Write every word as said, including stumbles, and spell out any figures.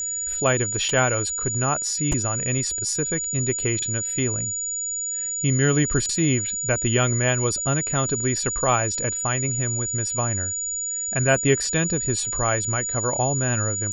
Flight of the Shadows could not seize on any specific indication of feeling. He merely perceived that the young man was unaccountably surprised at finding him with Miss Viner, and that the extent of his surprise might cover all manner of